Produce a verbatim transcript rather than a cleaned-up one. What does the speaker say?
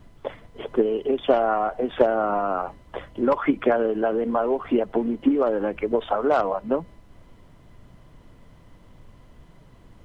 este, esa esa lógica de la demagogia punitiva de la que vos hablabas, ¿no?